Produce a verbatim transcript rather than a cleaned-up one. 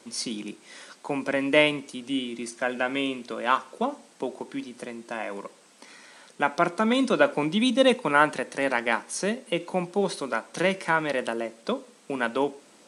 mensili, comprendenti di riscaldamento e acqua, poco più di trenta euro. L'appartamento da condividere con altre tre ragazze è composto da tre camere da letto, una doppia